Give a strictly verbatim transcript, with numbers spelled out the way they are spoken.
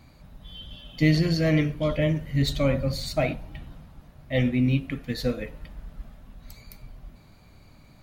This is an important historical site, and we need to preserve it.